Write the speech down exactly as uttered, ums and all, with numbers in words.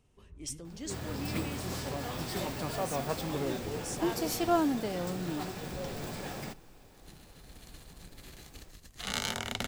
estão disponíveis no portal. 엄청 싸다. 사천구백 원. 참치 싫어하는데요, 언니.